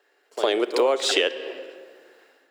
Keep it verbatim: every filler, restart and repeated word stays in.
Playing with dog shit.